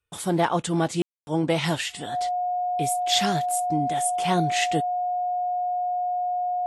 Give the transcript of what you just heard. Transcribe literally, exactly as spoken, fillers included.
von der Automatisierung beherrscht wird, ist Charleston das Kernstück